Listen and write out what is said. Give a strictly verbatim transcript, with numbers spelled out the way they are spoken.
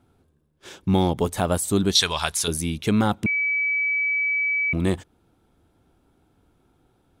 ما با توسل به شباهت سازی که مبنونه